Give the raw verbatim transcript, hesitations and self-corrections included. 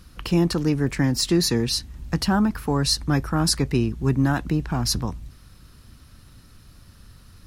cantilever transducers, atomic force microscopy would not be possible.